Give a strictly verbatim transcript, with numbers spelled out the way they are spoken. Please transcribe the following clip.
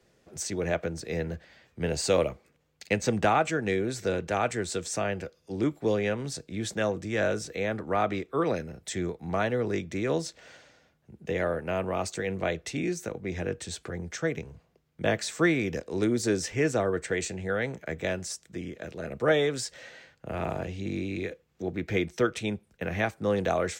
Let's see what happens in Minnesota. In some Dodger news, the Dodgers have signed Luke Williams, Yusniel Diaz, and Robbie Erlin to minor league deals. They are non-roster invitees that will be headed to spring trading. Max Fried loses his arbitration hearing against the Atlanta Braves. Uh, he will be paid thirteen point five million dollars